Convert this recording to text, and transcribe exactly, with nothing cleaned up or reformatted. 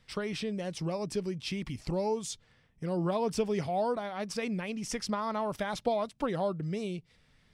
penetration that's relatively cheap. He throws, you know, relatively hard. I'd say ninety-six mile an hour fastball. That's pretty hard to me.